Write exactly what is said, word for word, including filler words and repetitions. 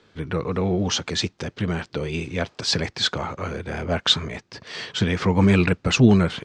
Då, då orsaken sitter primärt då i hjärtats elektriska äh, där verksamhet. Så det är fråga om äldre personer